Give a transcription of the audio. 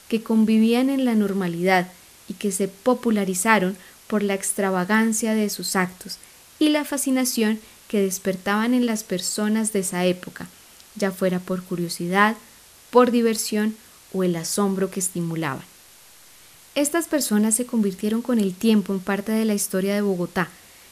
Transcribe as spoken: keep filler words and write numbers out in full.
que convivían en la normalidad y que se popularizaron por la extravagancia de sus actos y la fascinación que despertaban en las personas de esa época, ya fuera por curiosidad, por diversión o el asombro que estimulaban. Estas personas se convirtieron con el tiempo en parte de la historia de Bogotá